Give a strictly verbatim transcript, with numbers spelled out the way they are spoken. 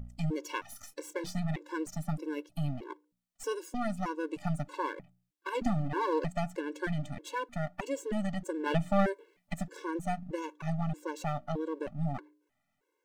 in the tasks, especially when it comes to something like email. So the floor is lava becomes a card. I don't know if that's going to turn into a chapter. I just know that it's a metaphor. It's a concept that I want to flesh out a little bit more.